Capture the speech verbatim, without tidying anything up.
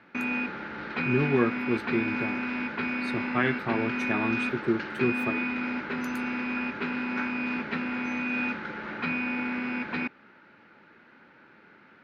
No work was being done, so Hayakawa challenged the group to a fight.